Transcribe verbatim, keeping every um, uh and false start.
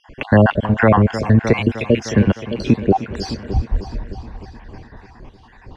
Drums and dedication of keyboards.